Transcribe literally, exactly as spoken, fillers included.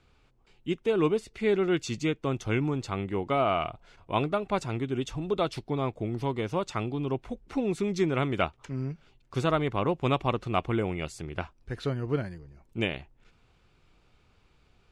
이때 로베스피에르를 지지했던 젊은 장교가 왕당파 장교들이 전부 다 죽고 난 공석에서 장군으로 폭풍 승진을 합니다. 음. 그 사람이 바로 보나파르트 나폴레옹이었습니다. 백선엽은 아니군요. 네.